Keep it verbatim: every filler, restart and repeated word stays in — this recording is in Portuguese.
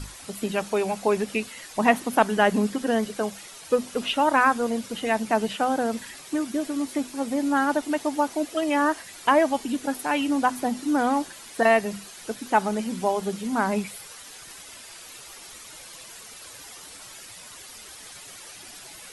Assim, já foi uma coisa que, uma responsabilidade muito grande. Então, eu, eu chorava, eu lembro que eu chegava em casa chorando. Meu Deus, eu não sei fazer nada, como é que eu vou acompanhar? Ah, eu vou pedir pra sair, não dá certo não. Sério, eu ficava nervosa demais.